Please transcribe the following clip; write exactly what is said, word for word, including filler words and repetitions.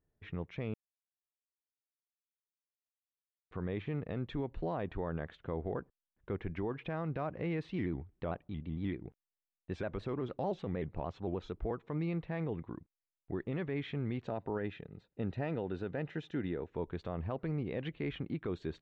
change information and to apply to our next cohort, go to georgetown dot a s u dot e d u. This episode was also made possible with support from the Entangled Group, where innovation meets operations. Entangled is a venture studio focused on helping the education ecosystem